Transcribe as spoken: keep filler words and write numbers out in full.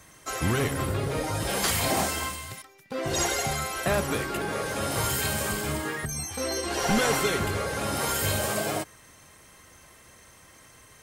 Rare. Epic. Mythic.